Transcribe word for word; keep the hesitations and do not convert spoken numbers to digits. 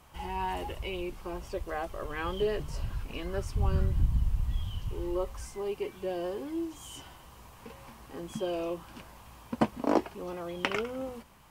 had a plastic wrap around it, and this one looks like it does. And so you want to remove